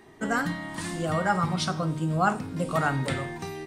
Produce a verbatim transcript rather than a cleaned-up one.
Y ahora vamos a continuar decorándolo.